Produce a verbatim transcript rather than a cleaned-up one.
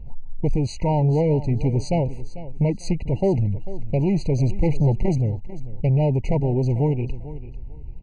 with his strong loyalty to the South, might seek to hold him, at least as his personal prisoner, and now the trouble was avoided.